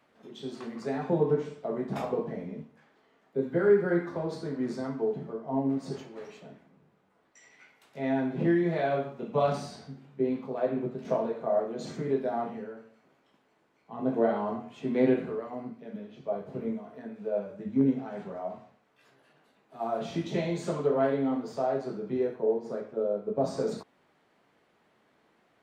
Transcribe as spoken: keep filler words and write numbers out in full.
which is an example of a, a retablo painting that very, very closely resembled her own situation. And here you have the bus being collided with the trolley car. There's Frida down here on the ground. She made it her own image by putting in the, the uni eyebrow. Uh, she changed some of the writing on the sides of the vehicles, like the, the bus says